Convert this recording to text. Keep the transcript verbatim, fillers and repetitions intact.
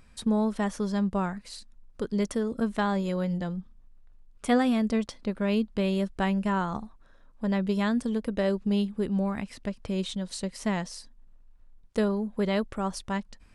small vessels and barks, but little of value in them, till I entered the great Bay of Bengal, when I began to look about me with more expectation of success, though without prospect